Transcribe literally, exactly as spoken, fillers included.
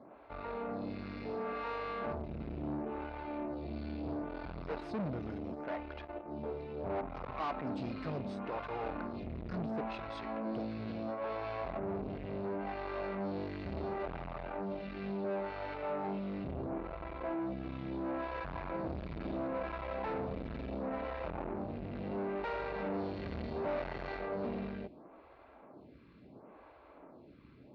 The Cinderoo Effect. R P G gods dot org and fiction soup dot